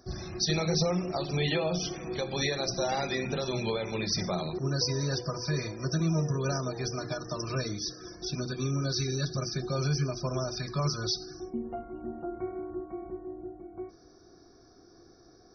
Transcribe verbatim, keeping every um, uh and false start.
sinó que són els millors que podien estar dintre d'un govern municipal. Unes idees per fer. No tenim un programa que és una carta als Reis, sinó tenim unes idees per fer coses i una forma de fer coses.